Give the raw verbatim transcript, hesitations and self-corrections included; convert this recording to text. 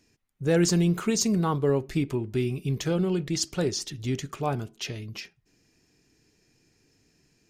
There is an increasing number of people being internally displaced due to climate change.